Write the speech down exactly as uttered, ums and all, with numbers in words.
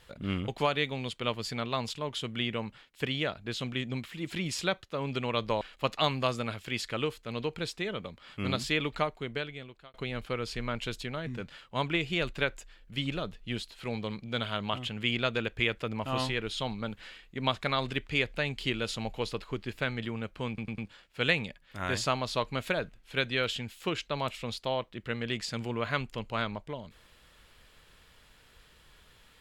Mm. Och varje gång de spelar för sina landslag så blir de fria. Det som blir, de blir frisläppta under några dagar för att andas den här friska luften, och då presterar de. Mm. Men att se Lukaku i Belgien, Lukaku jämföras i Manchester United, mm. och han blir helt rätt vilad just från de, den här matchen. Mm. Vilad eller petad, man får ja. se det som. Men man kan aldrig peta en kille som har kostat sjuttiofem miljoner pund för länge. Nej. Det är samma sak med Fred. Fred gör sin första match från start i Premier League sen Wolverhampton på hemmaplan.